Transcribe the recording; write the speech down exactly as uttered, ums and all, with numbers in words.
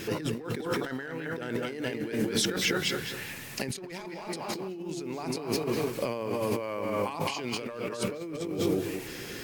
His work is primarily done in and with, with Scripture. And so we have lots of tools and lots of, of, of uh, options at our disposal